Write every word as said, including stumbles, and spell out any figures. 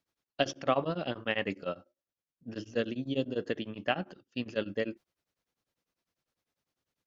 Es troba a Amèrica: des de l'illa de Trinitat fins al delta del Nil.